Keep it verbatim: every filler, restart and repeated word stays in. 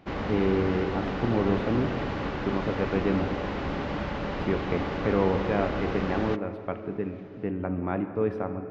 Eh, hace como dos años fuimos a hacer relleno, sí, ok, pero o sea, que teníamos las partes del, del animal y todo, y estábamos